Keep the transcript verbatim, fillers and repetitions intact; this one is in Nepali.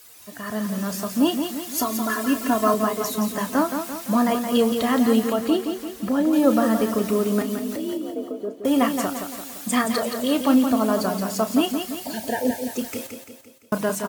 कारण हुन सक्ने सम्भावित प्रभावबारे सोच्दा त मलाई एउटा दुईपट्टि बलियो बाँधेको डोरीमा हिँड्दै गरेको जस्तै लाग्छ, जहाँ जहिले पनि तल झर्न सक्ने खतरा उत्तिकै पर्दछ।